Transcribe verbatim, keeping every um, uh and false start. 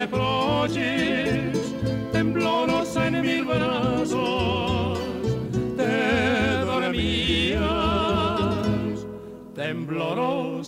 reproches, temblorosa en mil brazos, te dormías, temblorosa.